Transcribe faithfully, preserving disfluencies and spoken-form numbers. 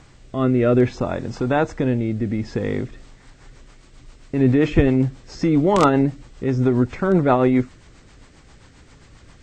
on the other side. And so that's going to need to be saved. In addition, C one is the return value